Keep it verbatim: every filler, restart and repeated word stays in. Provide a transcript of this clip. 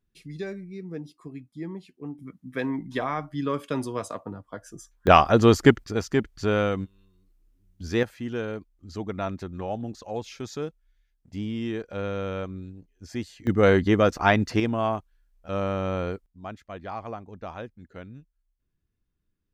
wiedergegeben, wenn ich korrigiere mich und wenn ja, wie läuft dann sowas ab in der Praxis? Ja, also es gibt, es gibt ähm, sehr viele sogenannte Normungsausschüsse, die ähm, sich über jeweils ein Thema äh, manchmal jahrelang unterhalten können.